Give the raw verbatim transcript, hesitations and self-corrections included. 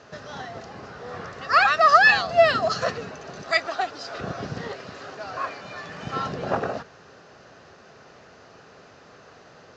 I'm behind you! Right behind you.